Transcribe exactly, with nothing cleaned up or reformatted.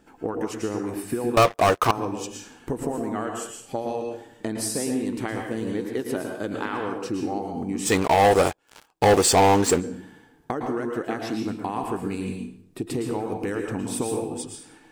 orchestra. We filled up our college performing arts hall and sang the entire thing. And it, it's a, an hour too long when you sing all the all the songs. And our director actually even offered me to take all the baritone solos.